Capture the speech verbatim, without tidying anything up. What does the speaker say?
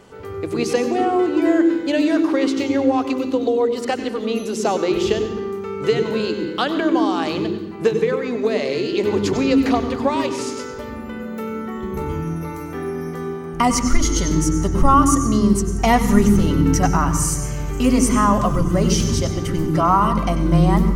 If we say, well, you're, you know, you're a Christian, you're walking with the Lord, you just got different means of salvation, then we undermine the very way in which we have come to Christ. As Christians, the cross means everything to us. It is how a relationship between God and man